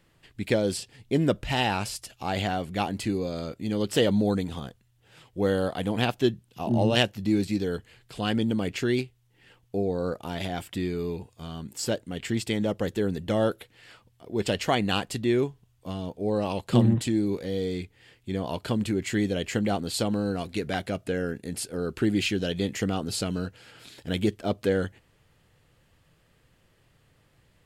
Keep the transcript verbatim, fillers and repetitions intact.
Because in the past, I have gotten to a, you know, let's say a morning hunt where I don't have to, mm-hmm. all I have to do is either climb into my tree or I have to um, set my tree stand up right there in the dark, which I try not to do. Uh, or I'll come mm-hmm. to a, you know, I'll come to a tree that I trimmed out in the summer and I'll get back up there, and, or a previous year that I didn't trim out in the summer, and I get up there